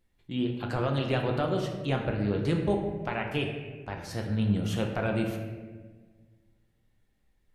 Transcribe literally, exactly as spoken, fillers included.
Y acaban el día agotados y han perdido el tiempo. ¿Para qué? Para ser niños, para disfrutar.